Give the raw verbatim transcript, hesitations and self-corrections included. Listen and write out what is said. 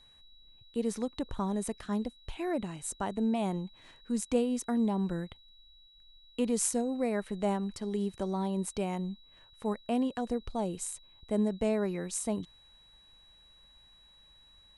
It is looked upon as a kind of paradise by the men whose days are numbered. It is so rare for them to leave the lion's den for any other place than the barriers Saint